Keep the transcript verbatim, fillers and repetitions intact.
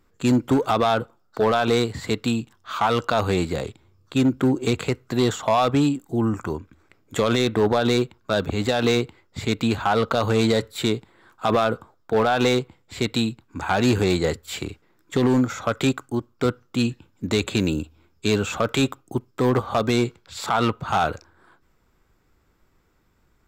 কিন্তু আবার পোড়ালে সেটি হালকা হয়ে যায়। কিন্তু এক্ষেত্রে সবই উল্টো, জলে ডোবালে বা ভেজালে সেটি হালকা হয়ে যাচ্ছে, আবার পোড়ালে সেটি ভারী হয়ে যাচ্ছে। চলুন সঠিক উত্তরটি দেখে নিই। এর সঠিক উত্তর হবে সালফার।